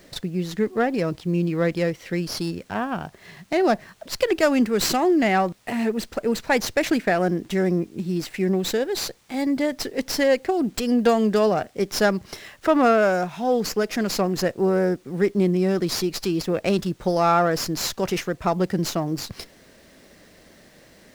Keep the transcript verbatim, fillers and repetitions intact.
Users Group Radio and Community Radio three C R. Anyway, I'm just going to go into a song now. Uh, it was pl- it was played specially for Alan during his funeral service, and it's it's uh, called Ding Dong Dollar. It's um from a whole selection of songs that were written in the early sixties, were anti-Polaris and Scottish Republican songs.